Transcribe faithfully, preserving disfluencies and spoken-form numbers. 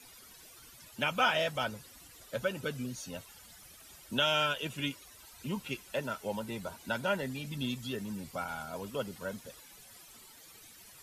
Na ba eba no e fa nipa dunsia na efiri U K ena wo mo de ba na Ghana ni bi na edi ani ni pa was do the prempe